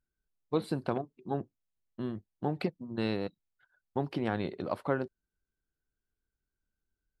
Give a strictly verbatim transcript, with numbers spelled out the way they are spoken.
بص انت ممكن ممكن ممكن ممكن يعني الافكار